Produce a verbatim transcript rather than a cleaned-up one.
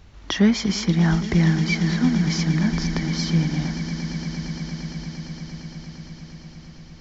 Джесси сериал первый сезон восемнадцатая серия.